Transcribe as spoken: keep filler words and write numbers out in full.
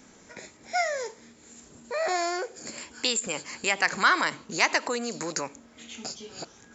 песня я так мама я такой не буду